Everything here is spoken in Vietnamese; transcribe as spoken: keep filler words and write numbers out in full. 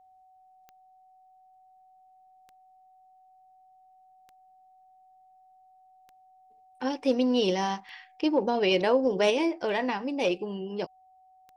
Ờ, thì mình nghĩ là cái vụ bảo vệ ở đâu cũng vậy ấy. Ở Đà Nẵng mình thấy cũng giống